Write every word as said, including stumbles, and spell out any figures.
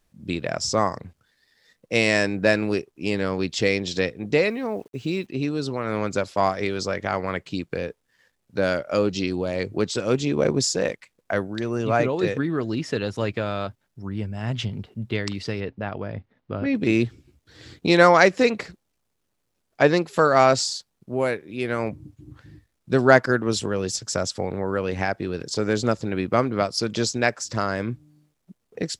beat ass song. And then we, you know, we changed it. And Daniel, he he was one of the ones that fought. He was like, I want to keep it the O G way, which the O G way was sick. I really liked it. You could always re-release it as like a reimagined, dare you say it that way. But maybe, you know, I think, I think for us, what, you know, the record was really successful and we're really happy with it. So there's nothing to be bummed about. So just next time, ex-